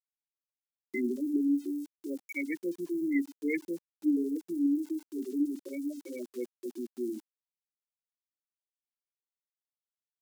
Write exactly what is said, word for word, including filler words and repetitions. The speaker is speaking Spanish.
Igualmente, las cabezas eran dispuestas cuidadosamente sobre una tabla para su exposición.